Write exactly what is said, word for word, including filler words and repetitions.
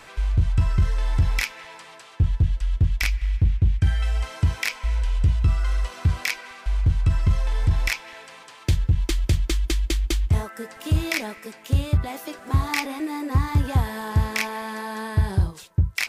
Elke keer, elke keer blijf ik maar rennen naar jou.